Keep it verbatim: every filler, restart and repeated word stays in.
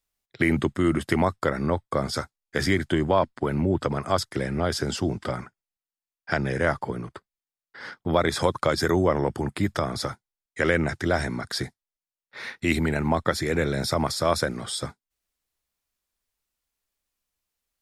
Lintu pyydysti makkaran nokkaansa ja siirtyi vaappuen muutaman askeleen naisen suuntaan. Hän ei reagoinut. Varis hotkaisi ruoan lopun kitaansa ja lennähti lähemmäksi. Ihminen makasi edelleen samassa asennossa.